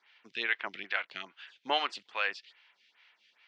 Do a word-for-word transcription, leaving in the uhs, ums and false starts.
from theater company dot com. Moments of Plays.